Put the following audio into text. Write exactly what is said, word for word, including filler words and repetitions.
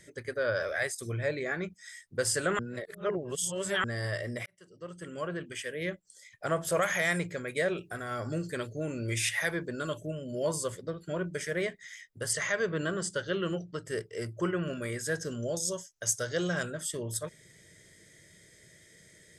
انت كده عايز تقولها لي يعني. بس اللي انا اقدر بخصوص يعني ان حته اداره الموارد البشريه، انا بصراحه يعني كمجال انا ممكن اكون مش حابب ان انا اكون موظف اداره موارد بشريه، بس حابب ان انا استغل نقطه كل مميزات الموظف استغلها لنفسي ولصالحي.